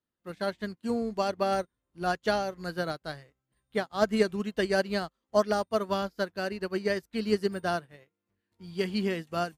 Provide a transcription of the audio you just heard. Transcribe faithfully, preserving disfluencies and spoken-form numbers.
प्रशासन क्यों बार बार लाचार नजर आता है? क्या आधी अधूरी तैयारियां और लापरवाह सरकारी रवैया इसके लिए जिम्मेदार है? यही है इस बार